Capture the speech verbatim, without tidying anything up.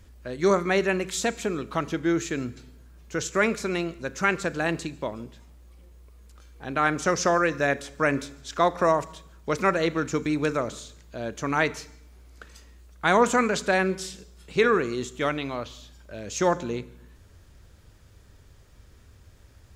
Uh, you have made an exceptional contribution to strengthening the transatlantic bond, and I'm so sorry that Brent Scowcroft was not able to be with us uh, tonight. I also understand Hillary is joining us uh, shortly.